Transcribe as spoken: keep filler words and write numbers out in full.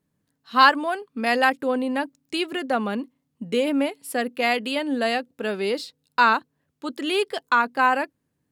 hormone मेलाटोनिनक तीव्र दमन देहमे circadian लयक प्रवेश आ पुतलीक आकारक